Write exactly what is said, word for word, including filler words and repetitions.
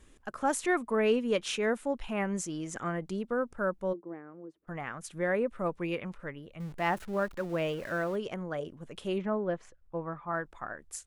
A cluster of grave yet cheerful pansies on a deeper purple ground was pronounced very appropriate and pretty, and Beth worked away early and late with occasional lifts over hard parts.